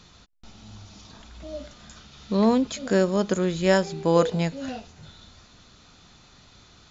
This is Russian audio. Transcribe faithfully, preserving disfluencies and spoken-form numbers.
лунтик и его друзья сборник